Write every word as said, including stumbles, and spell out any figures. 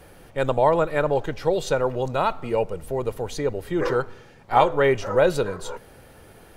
And the Marlin Animal Control Center will not be open for the foreseeable future. Outraged residents